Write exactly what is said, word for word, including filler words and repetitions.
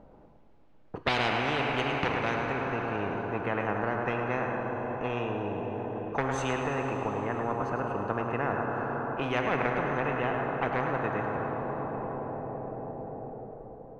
para mí es bien importante de que, de que Alejandra tenga eh, consciente de que con ella no va a pasar absolutamente nada. Y ya con el resto de mujeres ya a todas las detesto.